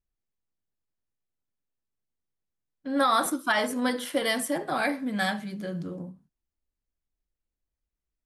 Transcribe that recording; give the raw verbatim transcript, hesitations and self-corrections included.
Nossa, faz uma diferença enorme na vida do.